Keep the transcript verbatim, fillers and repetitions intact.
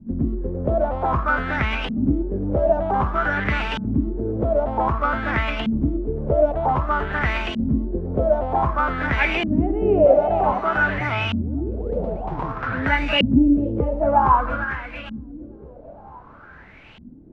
Lamborghini, Ferrari.